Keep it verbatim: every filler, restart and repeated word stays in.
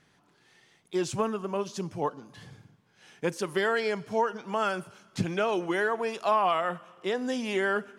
is one of the most important. It's a very important month to know where we are in the year